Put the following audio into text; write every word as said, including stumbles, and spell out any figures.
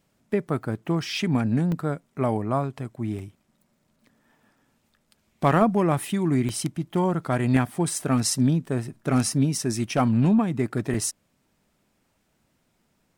pe păcătoși și mănâncă la oaltă cu ei. Parabola fiului risipitor, care ne-a fost transmită, transmisă, ziceam, numai de către